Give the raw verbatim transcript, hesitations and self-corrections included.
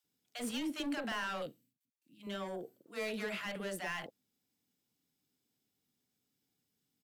As you think about, you know, where your head was at